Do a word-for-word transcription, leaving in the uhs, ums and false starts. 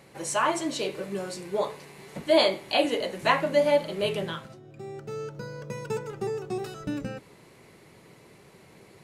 the size and shape of nose you want. Then, exit at the back of the head and make a knot.